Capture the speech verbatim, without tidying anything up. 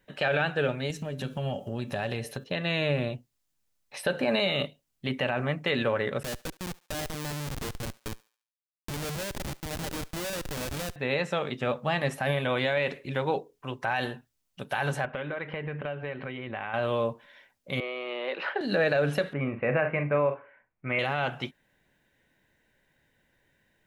que hablaban de lo mismo y yo como, uy, dale, esto tiene, esto tiene literalmente lore, o sea, de eso y yo, bueno, está bien, lo voy a ver y luego brutal, brutal, o sea, todo el lore que hay detrás del rey helado, eh, lo de la dulce princesa siendo mera